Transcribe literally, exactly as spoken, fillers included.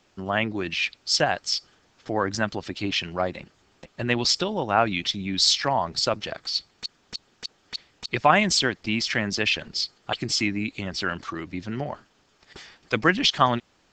language sets for exemplification writing, and they will still allow you to use strong subjects. If I insert these transitions, I can see the answer improve even more. The British colony